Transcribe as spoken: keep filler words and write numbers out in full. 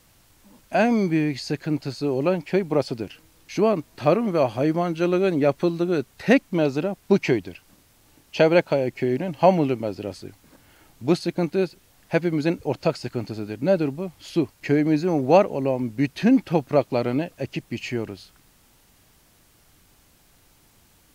en büyük sıkıntısı olan köy burasıdır. Şu an tarım ve hayvancılığın yapıldığı tek mezra bu köydür. Çevrekaya köyünün Hamurlu mezrası. Bu sıkıntı hepimizin ortak sıkıntısıdır. Nedir bu? Su. Köyümüzün var olan bütün topraklarını ekip biçiyoruz.